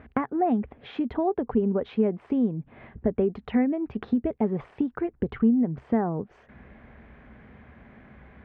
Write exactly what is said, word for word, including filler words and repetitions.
At length she told the Queen what she had seen, but they determined to keep it as a secret between themselves.